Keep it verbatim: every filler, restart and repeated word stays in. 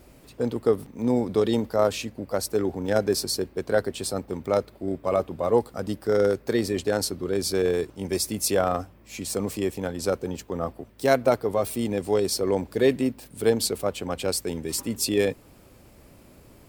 Pentru că nu dorim ca și cu Castelul Huniade să se petreacă ce s-a întâmplat cu Palatul Baroc, adică treizeci de ani să dureze investiția și să nu fie finalizată nici până acum. Chiar dacă va fi nevoie să luăm credit, vrem să facem această investiție